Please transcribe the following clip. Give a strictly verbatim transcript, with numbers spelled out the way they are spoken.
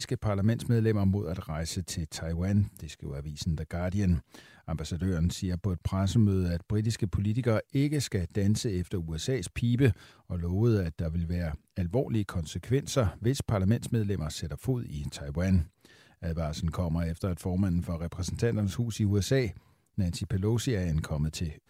parlamentsmedlemmer mod at rejse til Taiwan, det skriver avisen The Guardian. Ambassadøren siger på et pressemøde, at britiske politikere ikke skal danse efter U S A's pibe, og lovede, at der vil være alvorlige konsekvenser, hvis parlamentsmedlemmer sætter fod i Taiwan. Advarslen kommer efter, at formanden for repræsentanternes hus i U S A, Nancy Pelosi, er ankommet til